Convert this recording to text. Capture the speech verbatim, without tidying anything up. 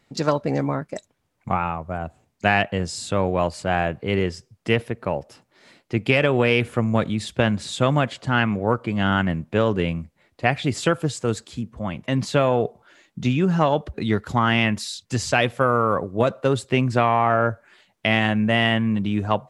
developing their market. Wow, Beth, that is so well said. It is difficult to get away from what you spend so much time working on and building to actually surface those key points. And so do you help your clients decipher what those things are? And then do you help